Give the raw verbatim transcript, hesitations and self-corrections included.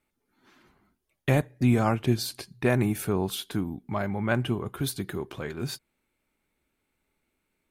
Add the artist Danny Filth to my Momento Acústico playlist.